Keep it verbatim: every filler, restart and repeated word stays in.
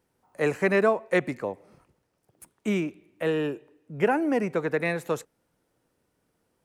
el género épico. Y el gran mérito que tenían estos